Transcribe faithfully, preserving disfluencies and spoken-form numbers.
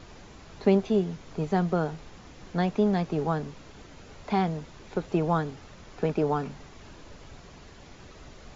twenty December nineteen ninety-one, ten fifty-one twenty-one.